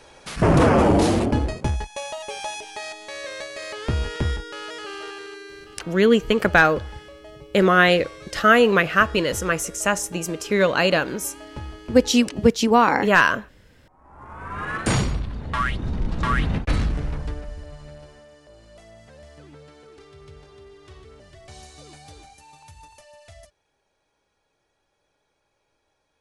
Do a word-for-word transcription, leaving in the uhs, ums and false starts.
Really think about, am I tying my happiness and my success to these material items? Which you, which you are. Yeah.